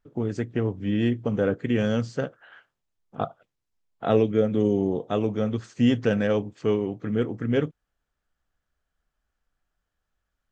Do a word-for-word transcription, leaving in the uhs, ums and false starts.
Coisa que eu vi quando era criança, a- alugando, alugando fita, né? O- Foi o primeiro, o primeiro